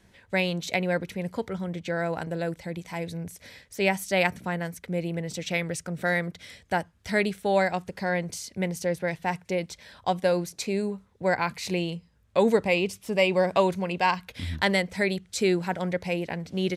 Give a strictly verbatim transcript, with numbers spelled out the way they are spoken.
ranged anywhere between a couple of hundred euro and the low thirty thousands. So yesterday at the Finance Committee, Minister Chambers confirmed that thirty-four of the current ministers were affected. Of those, two were actually overpaid, so they were owed money back, mm-hmm. and then thirty-two had underpaid and needed